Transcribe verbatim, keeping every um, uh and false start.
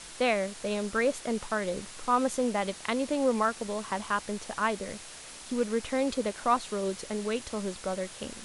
There, they embraced and parted, promising that if anything remarkable had happened to either, he would return to the crossroads and wait till his brother came.